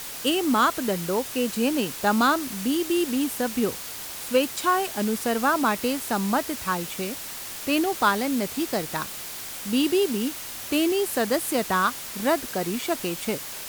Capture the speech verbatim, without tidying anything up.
એ માપદંડો કે જેને તમામ બીબીબી સભ્યો સ્વેચ્છાએ અનુસરવા માટે સંમત થાય છે, તેનું પાલન નથી કરતા, બીબીબી તેની સદસ્યતા રદ કરી શકે છે.